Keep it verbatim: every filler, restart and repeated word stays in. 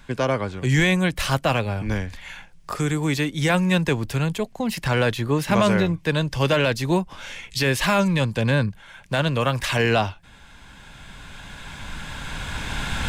따라가죠. 유행을 다 따라가요. 네. 그리고 이제 이 학년 때부터는 조금씩 달라지고 삼 학년 맞아요. 때는 더 달라지고 이제 사 학년 때는 나는 너랑 달라.